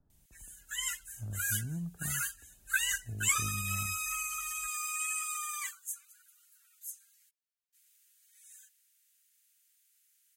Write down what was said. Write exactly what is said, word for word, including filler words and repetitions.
Разминка утренняя.